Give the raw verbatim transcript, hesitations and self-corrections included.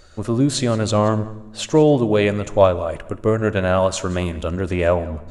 with Lucy on his arm, strolled away in the twilight, but Bernard and Alice remained under the elm.